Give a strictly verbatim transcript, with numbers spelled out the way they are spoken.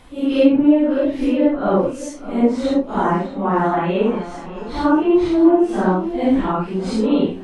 He gave me a good feed of oats and stood by while I ate it, talking to himself and talking to me.